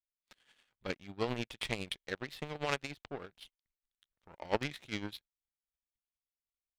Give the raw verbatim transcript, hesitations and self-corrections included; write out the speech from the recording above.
But you will need to change every single one of these ports for all these queues